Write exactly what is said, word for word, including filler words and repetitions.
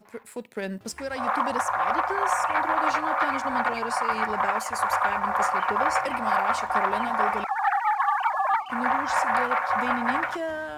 Footprint. Paskui yra YouTuberis Editas, man atrodo, žinote, nežinau, man atrodo, jisai labiausiai subscribintas lietuvis. Irgi man rašė Karolina, gal gali pinigų užsidirbt dainininkė.